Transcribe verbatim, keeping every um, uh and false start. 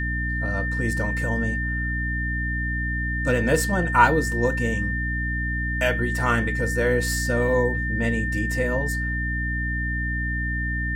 Uh, please don't kill me. But in this one, I was looking every time because there's so many details.